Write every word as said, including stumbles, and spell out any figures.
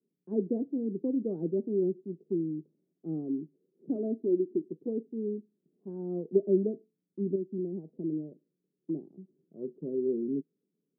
I definitely, before we go, I definitely want you to um, tell us where we can support you, how, and what events you may have coming up now. Okay, well,